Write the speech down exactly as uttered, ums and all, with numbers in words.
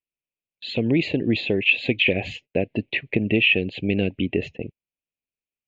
Some recent research suggests that the two conditions may not be distinct.